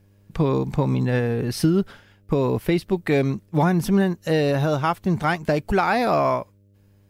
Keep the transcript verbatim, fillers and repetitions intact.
på, på min øh, side på Facebook, øh, hvor han simpelthen øh, havde haft en dreng, der ikke kunne lege, og